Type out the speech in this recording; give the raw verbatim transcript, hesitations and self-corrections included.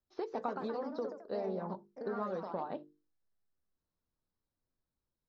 약간 약간 이런 이런 쪽의 쪽의 영, 음악을 음악을 좋아해? 좋아해?